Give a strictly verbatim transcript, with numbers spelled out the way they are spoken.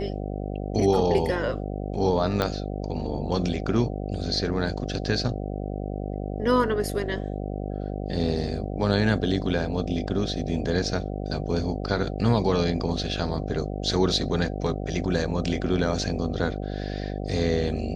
Es Hubo, complicado. hubo bandas como Motley Crue, no sé si alguna vez escuchaste esa. No, no me suena. Eh, bueno, hay una película de Motley Crue, si te interesa, la puedes buscar. No me acuerdo bien cómo se llama, pero seguro si pones pues, película de Motley Crue la vas a encontrar. Eh,